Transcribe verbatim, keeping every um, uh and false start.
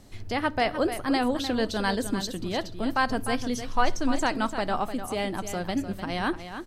Der hat bei der uns hat bei an der uns Hochschule an der Journalismus, Journalismus studiert und war tatsächlich, und war tatsächlich heute Mittag noch bei der offiziellen Absolventenfeier.